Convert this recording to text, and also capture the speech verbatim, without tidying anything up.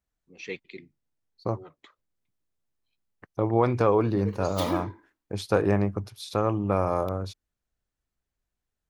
مشاكل صح. ضغوط. طب وانت قول لي انت اشت... يعني كنت بتشتغل